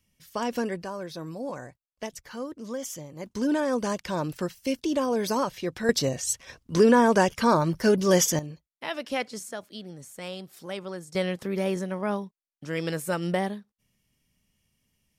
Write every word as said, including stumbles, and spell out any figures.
five hundred dollars or more. That's code LISTEN at Blue Nile dot com for fifty dollars off your purchase. Blue Nile dot com, code LISTEN. Ever catch yourself eating the same flavorless dinner three days in a row? Dreaming of something better?